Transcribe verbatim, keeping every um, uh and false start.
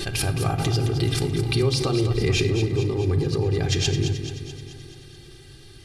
február tizenötödikét fogjuk kiosztani, és én úgy gondolom, hogy ez óriási segítség.